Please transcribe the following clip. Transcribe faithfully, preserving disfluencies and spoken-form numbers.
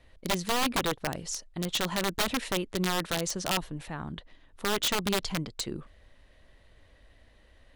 It is very good advice, and it shall have a better fate than your advice has often found, for it shall be attended to.